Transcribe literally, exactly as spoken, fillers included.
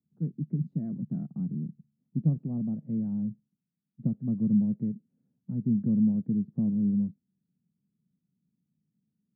great you can share with our audience? We talked a lot about A I. We talked about go-to-market. I think go-to-market is probably the most